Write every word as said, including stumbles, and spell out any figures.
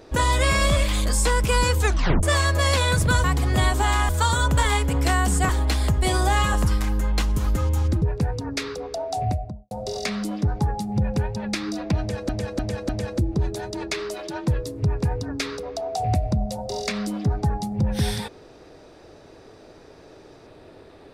But it's okay for ten millions, but I can never fall back because I've been loved.